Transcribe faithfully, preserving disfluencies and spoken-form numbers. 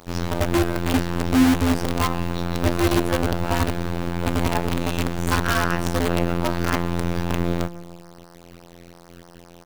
สะอาดสวยแล้วก็หัน